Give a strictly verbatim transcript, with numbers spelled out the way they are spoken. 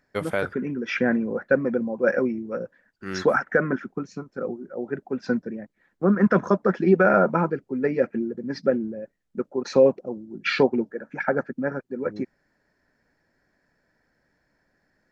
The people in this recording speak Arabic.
ايوه ضغطك فعلا. في الانجليش يعني، واهتم بالموضوع قوي و- امم. سواء هتكمل في كول سنتر او او غير كول سنتر يعني. المهم انت مخطط لايه بقى بعد الكليه في ال- بالنسبه ل- للكورسات او الشغل وكده؟ في حاجه في دماغك دلوقتي؟